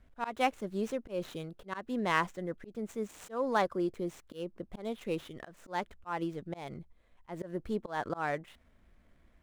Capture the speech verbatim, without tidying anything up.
Projects of usurpation cannot be masked under pretenses so likely to escape the penetration of select bodies of men, as of the people at large.